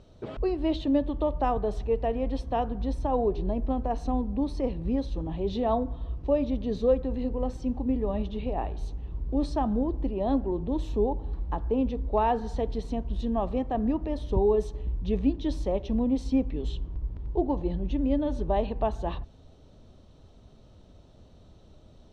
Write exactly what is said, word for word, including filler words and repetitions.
O investimento total da Secretaria de Estado de Saúde na implantação do serviço na região foi de dezoito vírgula cinco milhões de reais. O SAMU Triângulo do Sul atende quase setecentos e noventa mil pessoas de vinte e sete municípios. O governo de Minas vai repassar